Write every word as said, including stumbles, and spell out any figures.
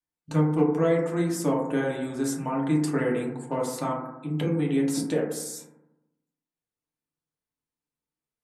The proprietary software uses multi-threading for some intermediate steps.